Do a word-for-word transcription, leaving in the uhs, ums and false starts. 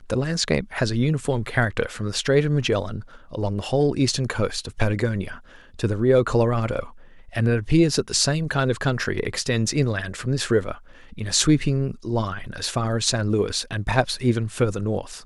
The landscape has a uniform character from the Strait of Magellan along the whole eastern coast of Patagonia to the Rio Colorado, and it appears that the same kind of country extends inland from this river in a sweeping line as far as San Luis and perhaps even further north.